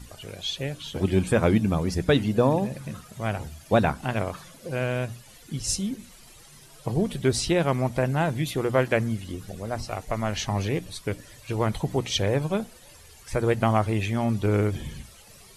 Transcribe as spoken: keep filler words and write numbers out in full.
Je la cherche. Vous devez le faire à une main, oui, c'est pas évident. Voilà. Voilà. Alors, euh, ici, route de Sierra Montana vue sur le Val d'Anivier. Bon, voilà, ça a pas mal changé parce que je vois un troupeau de chèvres. Ça doit être dans la région de